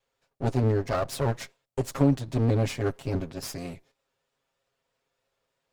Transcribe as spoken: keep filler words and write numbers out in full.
within your job search, it's going to diminish your candidacy